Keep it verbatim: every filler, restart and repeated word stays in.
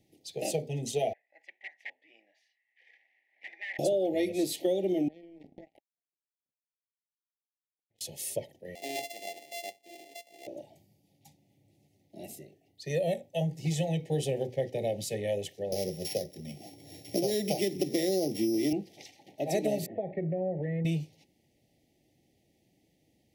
It's got something inside. That's a pretzel penis. A hole right in the scrotum and... So fuck, right? I think. See, I, um, he's the only person I've ever picked that up and say, yeah, this girl had a vasectomy. Well, where'd you get the barrel, Julian? That's I don't fucking know, Randy.